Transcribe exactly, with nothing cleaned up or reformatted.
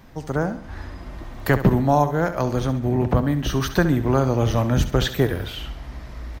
L'altre, que promoga el desenvolupament sostenible de les zones pesqueres.